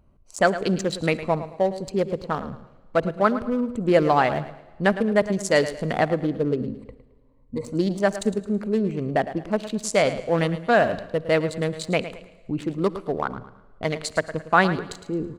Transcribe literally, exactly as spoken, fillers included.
Self-interest may prompt falsity of the tongue, but if one prove to be a liar, nothing that he says can ever be believed. This leads us to the conclusion that because she said or inferred that there was no snake, we should look for one, and expect to find it too.